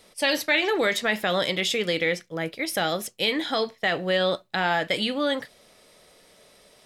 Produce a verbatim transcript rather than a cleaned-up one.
So I'm spreading the word to my fellow industry leaders like yourselves in hope that will uh, that you will encourage